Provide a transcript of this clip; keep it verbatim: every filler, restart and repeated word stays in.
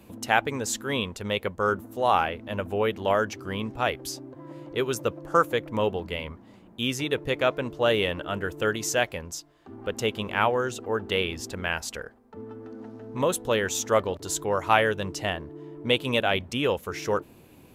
tapping the screen to make a bird fly and avoid large green pipes. It was the perfect mobile game, easy to pick up and play in under thirty seconds, but taking hours or days to master. Most players struggled to score higher than ten, making it ideal for short